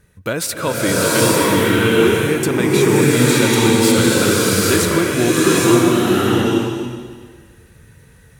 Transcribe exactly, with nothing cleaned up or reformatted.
Best coffee in the building. We're here to make sure you settle in safely. This quick walkthrough